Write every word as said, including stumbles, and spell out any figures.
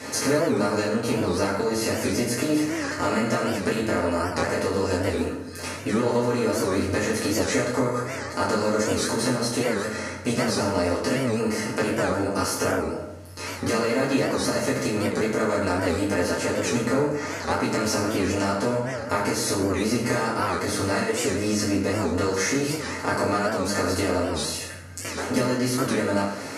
Skvelé nahliadnutie do zákulisia fyzických a mentálnych príprav na takéto dlhé hry. Julo hovorí o svojich bežeckých začiatkoch a dlhoročných skúsenostiach, pýtam sa ho aj o tréning, prípravu a stravu. Ďalej radí, ako sa efektívne pripravať na hry pre začiatočníkov a pýtam sa ho tiež na to, aké sú rizika a aké sú najväčšie výzvy behov dlhších ako maratónska vzdialenosť. Ďalej diskutujeme na